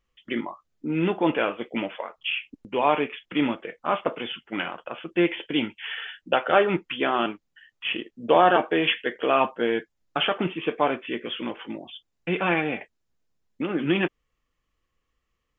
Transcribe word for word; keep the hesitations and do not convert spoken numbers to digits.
exprima. Nu contează cum o faci, doar exprimă-te. Asta presupune arta, să te exprimi. Dacă ai un pian și doar apeși pe clape, așa cum ți se pare ție că sună frumos, ei, aia e. Nu, nu-i